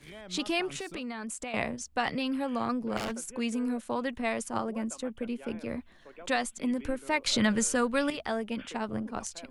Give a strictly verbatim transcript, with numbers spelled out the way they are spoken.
She came tripping downstairs, buttoning her long gloves, squeezing her folded parasol against her pretty figure, dressed in the perfection of a soberly elegant traveling costume.